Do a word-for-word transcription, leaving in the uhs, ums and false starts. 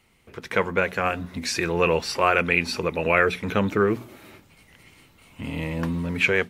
Put the cover back on. You can see the little slide I made so that my wires can come through. And let me show you.